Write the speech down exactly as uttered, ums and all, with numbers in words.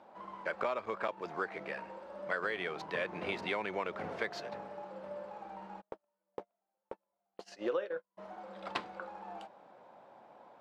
I've got to hook up with Rick again. My radio's dead, and he's the only one who can fix it. See you later.